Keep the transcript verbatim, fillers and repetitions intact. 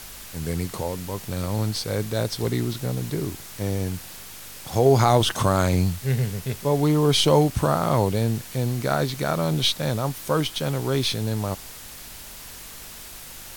And then he called Bucknell and said that's what he was going to do. And whole house crying. But we were so proud. And, and guys, you got to understand, I'm first generation in my